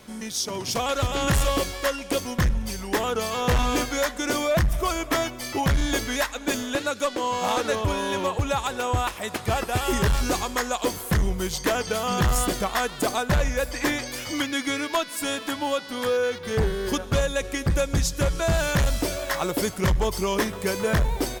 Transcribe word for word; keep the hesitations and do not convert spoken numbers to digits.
مش وشرة افضل جابوا مني الورا، اللي بيجري ويدخل بيت واللي بيعمل لنا جمارة. انا كل ما اقول على واحد جدع يطلع ملعوب فيه ومش جدع، نفسي تعدي عليا دقيق من غير ما تصدم وتواجه. خد بالك انت مش تمام على فكرة، بكره الكلام